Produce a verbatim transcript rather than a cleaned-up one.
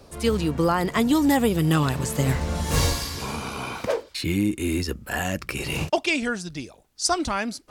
Steal you blind, and you'll never even know I was there. She is a bad kitty. Okay, here's the deal. Sometimes